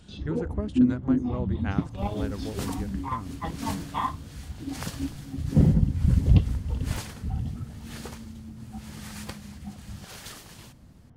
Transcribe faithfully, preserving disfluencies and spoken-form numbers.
Here's a question that might well be asked in light of what we're getting done.